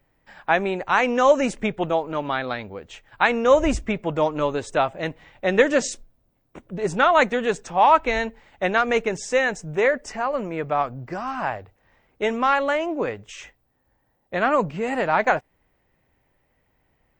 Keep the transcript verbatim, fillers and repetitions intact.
I mean, I know these people don't know my language. I know these people don't know this stuff. And, and they're just, it's not like they're just talking and not making sense. They're telling me about God in my language. And I don't get it. I got to